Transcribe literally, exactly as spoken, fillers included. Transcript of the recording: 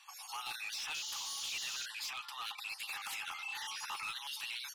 El salto y de dar el salto a la política nacional. Hablaremos de ello.